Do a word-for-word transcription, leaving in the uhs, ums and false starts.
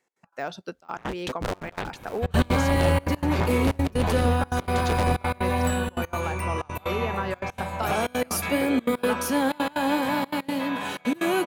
teos otetaan viikon parin päästä uudestaan. Voi olla, että me ollaan liian ajoista.